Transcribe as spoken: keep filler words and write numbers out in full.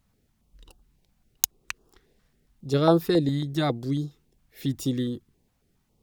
Jagam feli, jabui, fitili.